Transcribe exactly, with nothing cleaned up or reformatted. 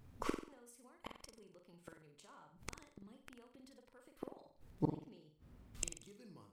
including those who aren't actively looking for a new job, but might be open to the perfect role, like me. In a given month,